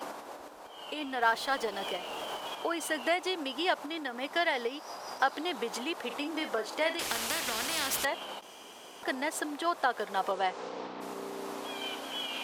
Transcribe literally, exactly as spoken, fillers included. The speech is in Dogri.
एह् निराशाजनक ऐ। होई सकदा ऐ जे मिगी अपने नमें घरै लेई अपने बिजली फिटिंग दे बजटै दे अंदर रौह्ने आस्तै कन्नै समझौता करना पवै।